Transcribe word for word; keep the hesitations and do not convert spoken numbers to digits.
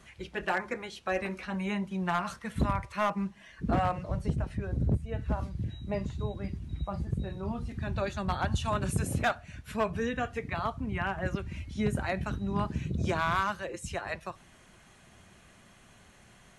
Ich bedanke mich bei den Kanälen, die nachgefragt haben ähm, und sich dafür interessiert haben. Mensch, Dori, was ist denn los? Ihr könnt euch nochmal anschauen, das ist der verwilderte Garten. Ja, also hier ist einfach nur Jahre, ist hier einfach